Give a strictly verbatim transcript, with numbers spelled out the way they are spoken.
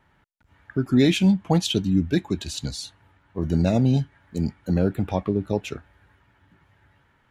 Her creation points to the ubiquitousness of the mammy in American popular culture.